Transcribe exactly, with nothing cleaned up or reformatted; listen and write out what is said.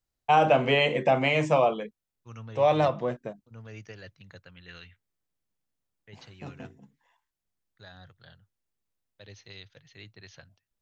Ah, también, también esa vale. Un numerito Todas en las la, apuestas. un numerito en la tinca también le doy. Fecha y hora. Claro, claro. Parece, parecería interesante.